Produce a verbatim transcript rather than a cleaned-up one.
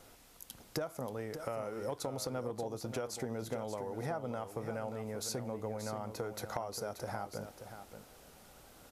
Definitely. Definitely. Uh, it's almost uh, inevitable that the jet stream is going to lower. We have enough of an El Nino signal going on to, to cause that to happen.